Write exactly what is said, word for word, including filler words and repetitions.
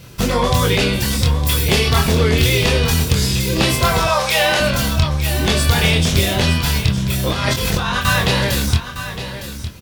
Нури и поплыли вниз по Волге, вниз по речке, плачет память.